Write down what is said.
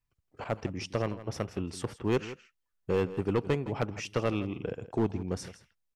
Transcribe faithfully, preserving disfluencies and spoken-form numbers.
حد بيشتغل مثلا في السوفت وير ديفلوبينج، وحد بيشتغل كودينج مثلا.